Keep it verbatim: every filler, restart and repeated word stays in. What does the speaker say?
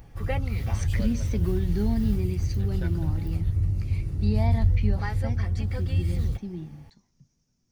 Scrisse Goldoni nelle sue memorie: vi era più affetto che divertimento.